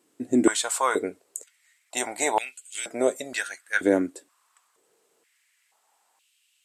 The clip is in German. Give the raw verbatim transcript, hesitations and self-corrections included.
hindurch erfolgen. Die Umgebung wird nur indirekt erwärmt.